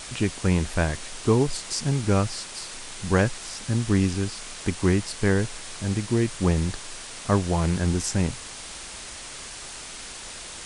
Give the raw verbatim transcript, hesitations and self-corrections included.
Logically, in fact, ghosts and gusts, breaths and breezes, the Great Spirit and the Great Wind are one and the same.